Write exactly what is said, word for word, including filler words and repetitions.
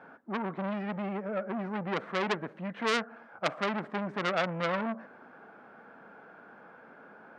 We can easily be, uh, easily be afraid of the future, afraid of things that are unknown.